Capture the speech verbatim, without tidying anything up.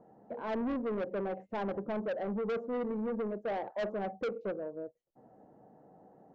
I'm using it the next time at the concert, and he was really using it, so I also have pictures of it.